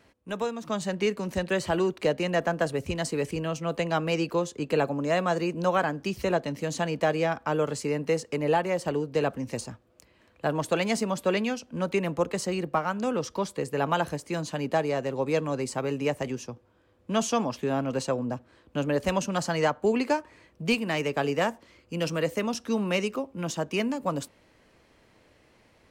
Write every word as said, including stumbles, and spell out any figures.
No podemos consentir que un centro de salud que atiende a tantas vecinas y vecinos no tenga médicos y que la Comunidad de Madrid no garantice la atención sanitaria a los residentes en el área de salud de La Princesa. Las mostoleñas y mostoleños no tienen por qué seguir pagando los costes de la mala gestión sanitaria del gobierno de Isabel Díaz Ayuso. No somos ciudadanos de segunda. Nos merecemos una sanidad pública, digna y de calidad, y nos merecemos que un médico nos atienda cuando